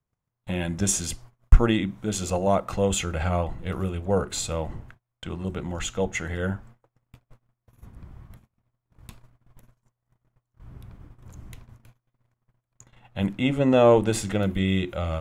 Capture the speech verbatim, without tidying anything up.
And this is pretty, this is a lot closer to how it really works. So do a little bit more sculpture here. And even though this is going to be uh,